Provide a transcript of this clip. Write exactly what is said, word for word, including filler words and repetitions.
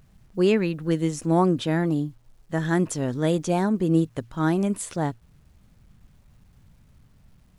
Wearied with his long journey, the hunter lay down beneath the pine and slept.